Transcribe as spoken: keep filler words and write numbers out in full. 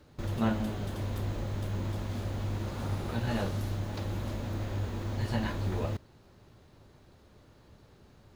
มันก็น่าจะน่าจะหนักอยู่อะ